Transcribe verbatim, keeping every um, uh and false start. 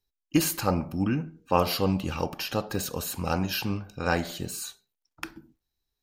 Istanbul war schon die Hauptstadt des Osmanischen Reiches.